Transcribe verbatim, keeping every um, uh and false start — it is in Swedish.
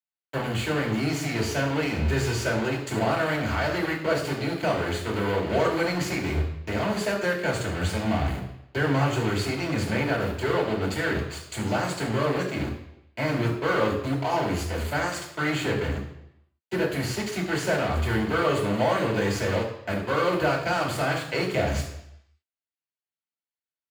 From ensuring easy assembly and disassembly to honoring highly requested new colors for their award-winning seating, they always have their customers in mind. Their modular seating is made out of durable materials to last and grow with you. And with Burrows, you always get fast, free shipping. Get up to sixty percent off during Burrow's Memorial Day sale at burrow dot com slash A cast.